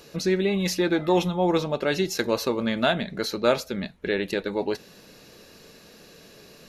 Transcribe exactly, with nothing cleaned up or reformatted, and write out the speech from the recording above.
В заявлении следует должным образом отразить согласованные нами, государствами, приоритеты в области